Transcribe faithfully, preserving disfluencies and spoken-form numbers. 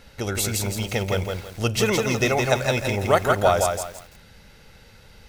season weekend when legitimately they don't have anything record-wise.